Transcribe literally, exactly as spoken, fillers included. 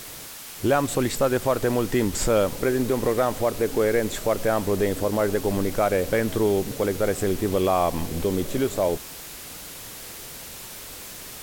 Le-am solicitat de foarte mult timp să prezinte un program foarte coerent și foarte amplu de informare și de comunicare pentru colectare selectivă la domiciliu sau